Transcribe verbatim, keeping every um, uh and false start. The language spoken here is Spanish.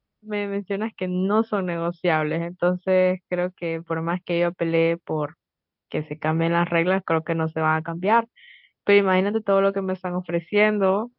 me mencionas que no son negociables, entonces creo que por más que yo pelee por que se cambien las reglas, creo que no se van a cambiar. Pero imagínate todo lo que me están ofreciendo.